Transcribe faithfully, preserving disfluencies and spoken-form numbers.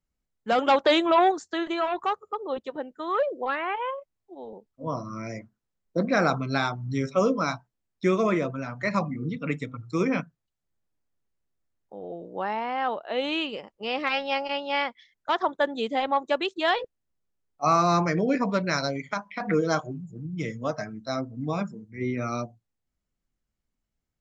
Lần đầu tiên luôn studio có có người chụp hình cưới. Wow. Đúng rồi. Tính ra là mình làm nhiều thứ mà chưa có bao giờ mình làm cái thông dụng nhất là đi chụp hình cưới ha. Oh, wow, ý nghe hay nha, nghe nha. Có thông tin gì thêm không cho biết với? Ờ, mày muốn biết thông tin nào? Tại vì khách khách đưa ra cũng cũng nhiều quá, tại vì tao cũng mới vừa đi uh,